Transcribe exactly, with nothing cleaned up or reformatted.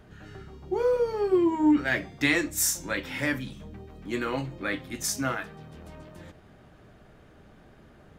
woo, like dense, like heavy, you know, like it's not